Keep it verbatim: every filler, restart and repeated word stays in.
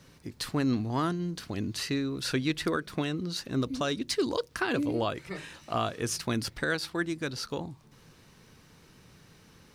Twin one, twin two. So you two are twins in the play. You two look kind of alike. Uh, it's twins. Paris, where do you go to school?